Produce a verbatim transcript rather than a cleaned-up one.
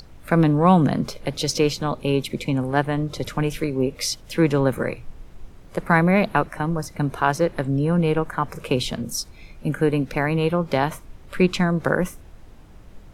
from enrollment at gestational age between eleven to twenty-three weeks through delivery. The primary outcome was a composite of neonatal complications, including perinatal death, preterm birth,